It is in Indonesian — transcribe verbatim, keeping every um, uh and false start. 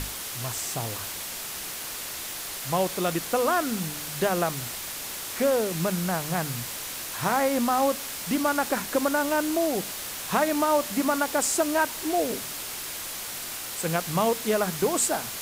masalah. Maut telah ditelan dalam kemenangan. Hai maut, di manakah kemenanganmu? Hai maut, di manakah sengatmu? Sengat maut ialah dosa.